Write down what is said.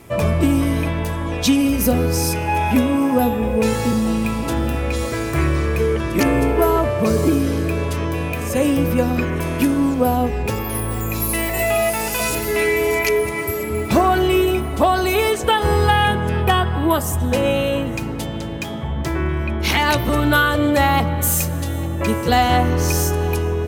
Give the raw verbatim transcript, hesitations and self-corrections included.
Worthy, Jesus, you are worthy. You are worthy, Savior, you are holy. Holy is the Lamb that was slain. Heaven and earth declares